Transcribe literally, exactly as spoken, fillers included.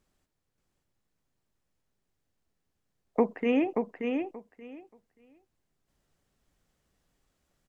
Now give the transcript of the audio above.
اوكي اوكي اوكي اوكي.